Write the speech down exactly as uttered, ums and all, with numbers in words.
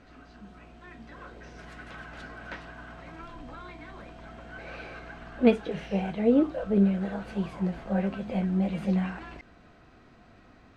Mister Fred, are you rubbing your little face on the floor to get that medicine out?